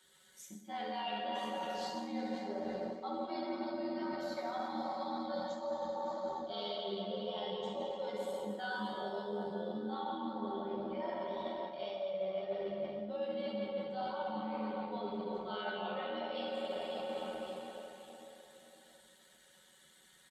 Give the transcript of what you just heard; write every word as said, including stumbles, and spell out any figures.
Sitelerde şunu yapıyorum. Ama benim o birkaç şey ama o anda çok e, yani çok böyle sizden olduğundan dolayı e, böyle daha büyük balıklar var ve